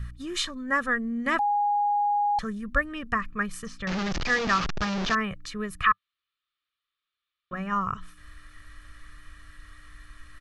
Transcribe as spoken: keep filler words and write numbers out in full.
You shall never, never till you bring me back my sister who was carried off by a giant to his castle way off.